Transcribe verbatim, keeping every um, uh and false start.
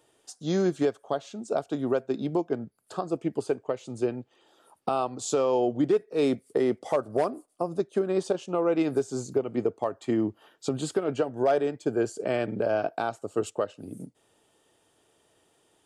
You, if you have questions after you read the ebook, and tons of people sent questions in. Um, so we did a, a part one of the Q and A session already, and this is going to be the part two. So I'm just going to jump right into this and uh, ask the first question, Eden.